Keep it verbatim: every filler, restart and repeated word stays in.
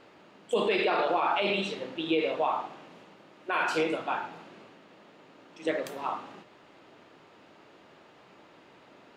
做对调的话 ，A B 写成 B A 的话，那前面怎么办？就加个负号。